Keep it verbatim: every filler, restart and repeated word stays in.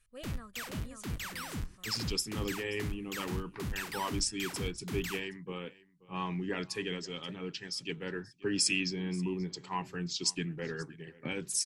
Wait, and I'll get the music. This is just another game, you know, that we're preparing for. Obviously, it's a, it's a big game, but um, we got to take it as a, another chance to get better. Preseason, moving into conference, just getting better every game. Uh, it's